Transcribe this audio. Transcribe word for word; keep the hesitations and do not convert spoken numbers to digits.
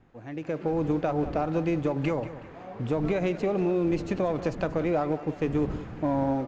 handicap हो जोटा हो तार जदि यज्ञ यज्ञ हो निश्चित भाव चेष्टा करी आग को से जो